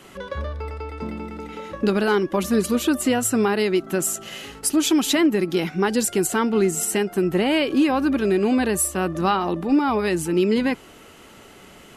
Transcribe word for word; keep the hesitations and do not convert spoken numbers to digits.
Dobar dan, poštovani slušalci, ja sam Marija Vitas. Slušamo Šenderge, mađarski ansambl iz Sent Andreje i odabrane numere sa dva albuma, ove zanimljive.